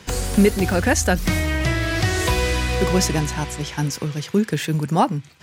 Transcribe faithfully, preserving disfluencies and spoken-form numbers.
mit Nicole Köster. Ich begrüße ganz herzlich Hans-Ulrich Rühlke. Schönen guten Morgen.